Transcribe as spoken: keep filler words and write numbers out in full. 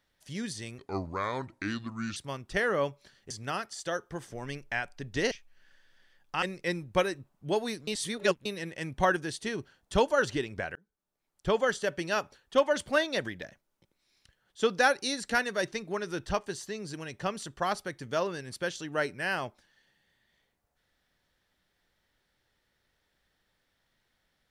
fusing around Luis Montero is not start performing at the dish. And, and but it, what we and, and part of this too, Tovar's getting better. Tovar's stepping up. Tovar's playing every day. So that is kind of, I think, one of the toughest things when it comes to prospect development, especially right now.